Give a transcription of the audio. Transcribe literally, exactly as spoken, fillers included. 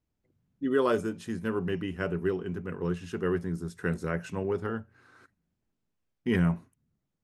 You realize that she's never maybe had a real intimate relationship. Everything's this transactional with her, you know.